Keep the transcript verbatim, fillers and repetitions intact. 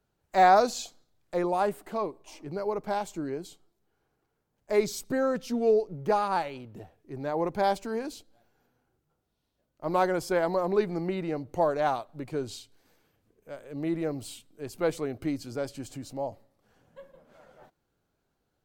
as a life coach. Isn't that what a pastor is? A spiritual guide. Isn't that what a pastor is? I'm not going to say, I'm, I'm leaving the medium part out because uh, mediums, especially in pizzas, that's just too small.